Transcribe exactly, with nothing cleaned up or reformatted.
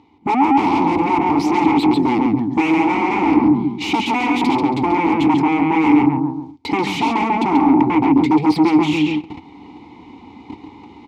Those letters was written by Anne. She charged him to marriage with her man, till she had done according to his wish.